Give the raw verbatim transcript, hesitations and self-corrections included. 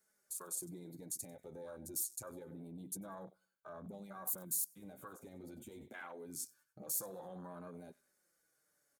first two games against Tampa there, and just tells you everything you need to know. Uh, the only offense in that first game was a Jake Bowers uh, solo home run. Other than that,